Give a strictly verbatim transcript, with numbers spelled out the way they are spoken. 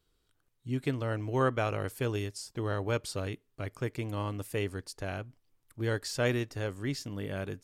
You can learn more about our affiliates through our website by clicking on the Favorites tab. We are excited to have recently added